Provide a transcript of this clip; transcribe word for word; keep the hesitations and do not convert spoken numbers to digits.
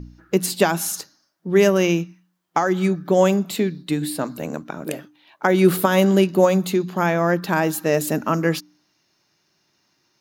It's just really, are you going to do something about it? Yeah. Are you finally going to prioritize this and understand